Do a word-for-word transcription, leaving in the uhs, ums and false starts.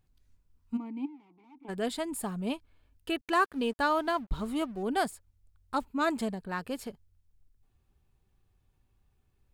મને નબળા પ્રદર્શન સામે કેટલાક નેતાઓના ભવ્ય બોનસ અપમાનજનક લાગે છે.